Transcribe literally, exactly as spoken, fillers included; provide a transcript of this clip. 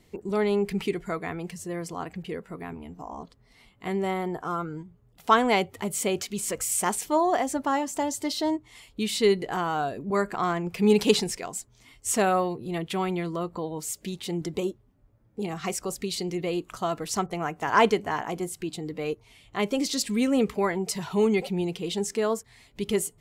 learning computer programming because there's a lot of computer programming involved. And then um, finally, I'd, I'd say to be successful as a biostatistician, you should uh, work on communication skills. So, you know, join your local speech and debate, you know, high school speech and debate club or something like that. I did that. I did speech and debate. And I think it's just really important to hone your communication skills because